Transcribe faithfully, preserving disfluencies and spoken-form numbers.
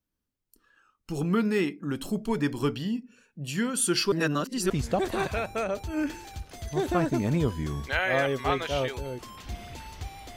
Pour mener le troupeau des brebis, Dieu se choisit... Stop that. I'm not fighting any of you. I am on the shield.